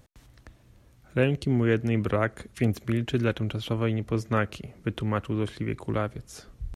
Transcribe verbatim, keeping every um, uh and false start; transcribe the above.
Ręki mu jednej brak, więc milczy dla tymczasowej niepoznaki — wytłumaczył złośliwie kulawiec.